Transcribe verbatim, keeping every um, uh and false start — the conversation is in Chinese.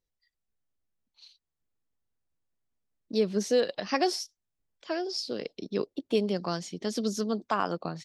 也不是，它跟它跟水有一点点关系，但是不是这么大的关系。